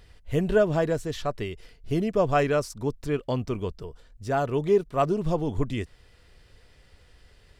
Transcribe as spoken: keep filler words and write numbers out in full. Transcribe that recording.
Hendra ভাইরাসের সাথে Henipavirus গোত্রের অন্তর্গত, যা রোগের প্রাদুর্ভাবও ঘটিয়েছে।